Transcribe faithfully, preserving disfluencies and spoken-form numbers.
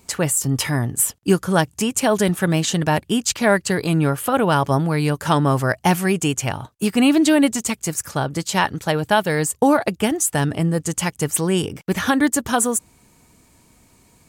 twists and turns. You'll collect detailed information about each character in your photo album where you'll comb over every detail. You can even join a detectives club to chat and play with others or against them in the Detectives League. With hundreds of puzzles